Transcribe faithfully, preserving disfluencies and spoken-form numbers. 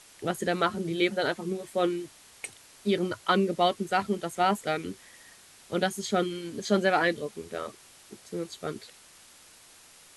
was sie da machen. Die leben dann einfach nur von ihren angebauten Sachen und das war's dann. Und das ist schon, ist schon sehr beeindruckend, ja. Das ist ganz spannend.